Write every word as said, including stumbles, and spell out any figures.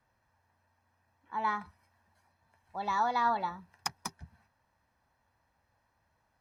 Hola. Hola, hola, hola.